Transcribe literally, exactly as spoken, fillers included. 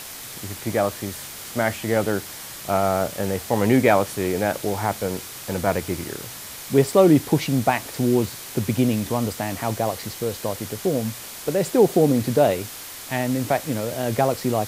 the two galaxies smash together uh, and they form a new galaxy, and that will happen in about a gigayear. We're slowly pushing back towards the beginning to understand how galaxies first started to form, but they're still forming today. And in fact, you know, a galaxy like